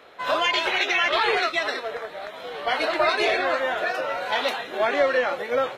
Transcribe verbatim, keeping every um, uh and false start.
വടി എവിടെയാ നിങ്ങൾ